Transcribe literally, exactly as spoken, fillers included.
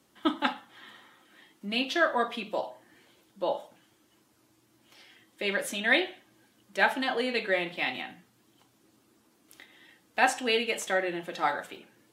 Nature or people? Both. Favorite scenery? Definitely the Grand Canyon. Best way to get started in photography?